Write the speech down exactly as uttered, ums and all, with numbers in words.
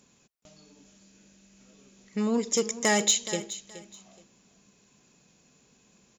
мультик тачки